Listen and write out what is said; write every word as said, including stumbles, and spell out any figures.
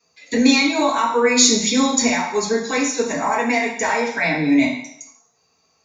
The manual operation fuel tap was replaced with an automatic diaphragm unit.